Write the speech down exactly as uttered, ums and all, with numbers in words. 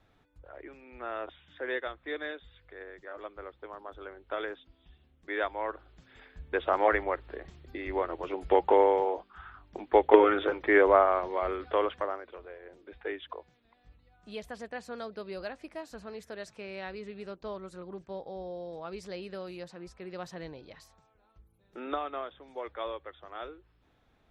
hay una serie de canciones que, que hablan de los temas más elementales, vida, amor, desamor y muerte. Y bueno, pues un poco un poco en ese sentido va, va todos los parámetros de, de este disco. ¿Y estas letras son autobiográficas o son historias que habéis vivido todos los del grupo o habéis leído y os habéis querido basar en ellas? No, no, es un volcado personal.